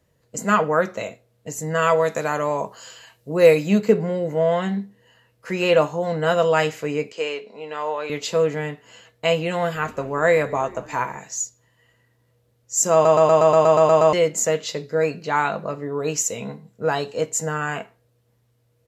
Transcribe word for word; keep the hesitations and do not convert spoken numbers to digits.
It's not worth it. It's not worth it at all. Where you could move on, create a whole nother life for your kid, you know, or your children, and you don't have to worry about the past. So did such a great job of erasing. Like, it's not,